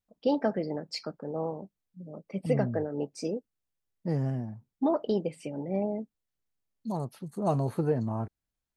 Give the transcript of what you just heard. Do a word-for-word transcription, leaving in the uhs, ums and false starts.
銀閣寺の近くの哲学の道ええ。もいいですよね。まあ、つあの、風情のある